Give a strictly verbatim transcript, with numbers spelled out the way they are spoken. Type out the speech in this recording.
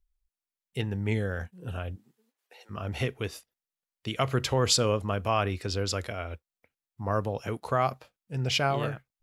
in the mirror, and I, I'm hit with the upper torso of my body because there's like a marble outcrop in the shower. Yeah.